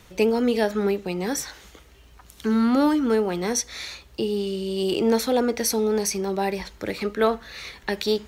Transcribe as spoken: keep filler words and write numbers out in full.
Tengo amigas muy buenas, muy muy buenas, y no solamente son una sino varias. Por ejemplo, aquí